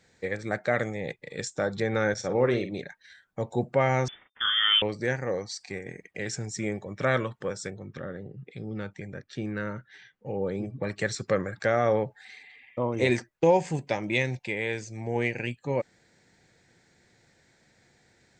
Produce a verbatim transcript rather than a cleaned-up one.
es la carne, está llena de sabor y mira, ocupas los de arroz que es sencillo encontrarlos, puedes encontrar en, en una tienda china o en Ujú. cualquier supermercado. Oh, ya. El tofu también, que es muy rico,